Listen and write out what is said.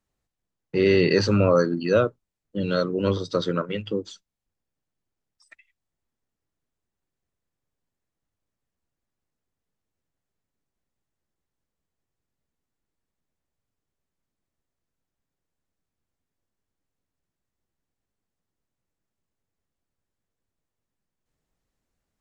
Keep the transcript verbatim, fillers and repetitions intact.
eh, esa modalidad en algunos estacionamientos.